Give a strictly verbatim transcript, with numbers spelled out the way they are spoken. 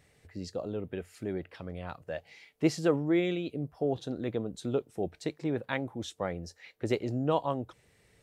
because he's got a little bit of fluid coming out of there. This is a really important ligament to look for, particularly with ankle sprains, because it is not uncommon